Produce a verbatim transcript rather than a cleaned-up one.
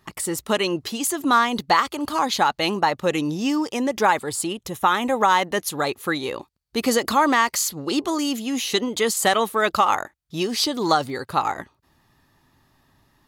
is putting peace of mind back in car shopping by putting you in the driver's seat to find a ride that's right for you. Because at CarMax, we believe you shouldn't just settle for a car. You should love your car.